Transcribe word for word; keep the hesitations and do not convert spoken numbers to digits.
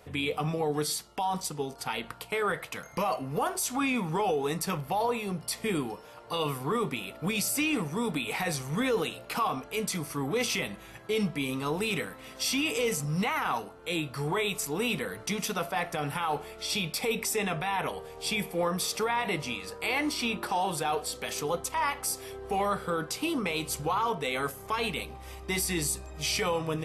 be a more responsible type character. But once we roll into volume two of RWBY, we see RWBY has really come into fruition in being a leader. She is now a great leader due to the fact on how she takes in a battle, she forms strategies, and she calls out special attacks for her teammates while they are fighting. This is shown when